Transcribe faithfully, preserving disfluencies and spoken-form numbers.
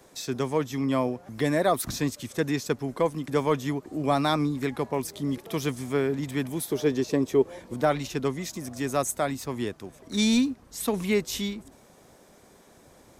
Dowodził nią generał Skrzyński, wtedy jeszcze pułkownik, dowodził ułanami wielkopolskimi, którzy w liczbie dwustu sześćdziesięciu wdarli się do Wisznic, gdzie zastali Sowietów. I Sowieci